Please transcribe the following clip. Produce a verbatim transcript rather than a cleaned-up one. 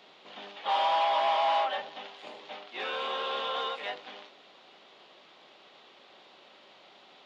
all that you get.